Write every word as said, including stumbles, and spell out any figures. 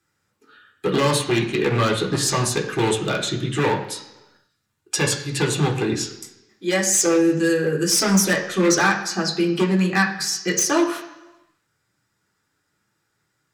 But last week it emerged that this sunset clause would actually be dropped. Tess, can you tell us more, please? Yes, so the, the Sunset Clause Act has been given the axe itself.